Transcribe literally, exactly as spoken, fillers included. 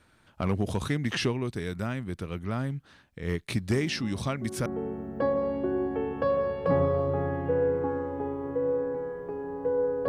אנחנו מוכרחים לקשור לו את הידיים ואת הרגליים, אה, כדי שהוא יוכל מצד...